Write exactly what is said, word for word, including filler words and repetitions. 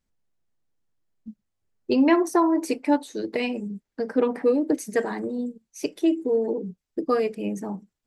익명성을 지켜주되 그런 교육을 진짜 많이 시키고 그거에 대해서